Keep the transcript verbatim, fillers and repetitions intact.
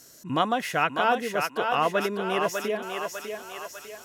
मम शाकादिवस्तु आवलिं निरस्य।